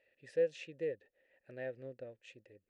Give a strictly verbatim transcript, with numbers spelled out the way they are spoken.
He said she did, and I have no doubt she did.